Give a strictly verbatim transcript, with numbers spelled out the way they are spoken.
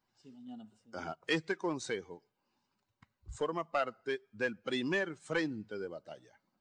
Sí, mañana, presidente. Ajá. Este consejo forma parte del primer frente de batalla.